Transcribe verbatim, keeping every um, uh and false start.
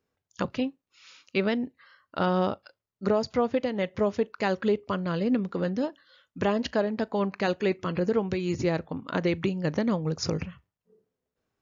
Okay, even cross profit and net profit calculate பண்ணாலே நமக்கு வந்து பிரான்ச் கரண்ட் அக்கௌண்ட் கால்குலேட் பண்ணுறது ரொம்ப ஈஸியாக இருக்கும். அது எப்படிங்கிறத நான் உங்களுக்கு சொல்கிறேன்.